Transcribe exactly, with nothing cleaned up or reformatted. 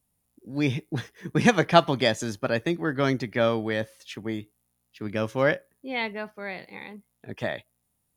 We we have a couple guesses, but I think we're going to go with. Should we? Should we go for it? Yeah, go for it, Aaron. Okay.